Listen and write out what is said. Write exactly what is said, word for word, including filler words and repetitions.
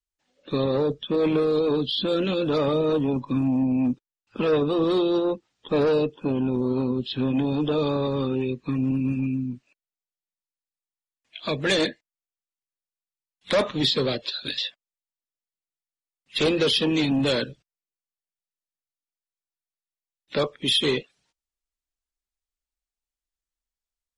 तत्त्वलोचनदायकम् प्रभो तत्त्वलोचनदायकम्। આપણે તપ વિશે વાત ચાલે છે. જૈન દર્શનની અંદર તપ વિશે